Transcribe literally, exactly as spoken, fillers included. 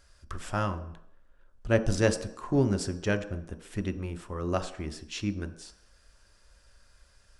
profound, but I possessed a coolness of judgment that fitted me for illustrious achievements.